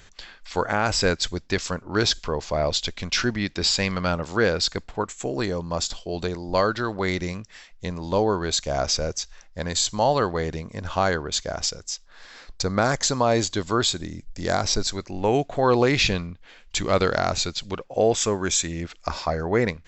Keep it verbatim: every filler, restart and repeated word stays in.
For assets with different risk profiles to contribute the same amount of risk, a portfolio must hold a larger weighting in lower risk assets and a smaller weighting in higher risk assets. To maximize diversity, the assets with low correlation to other assets would also receive a higher weighting.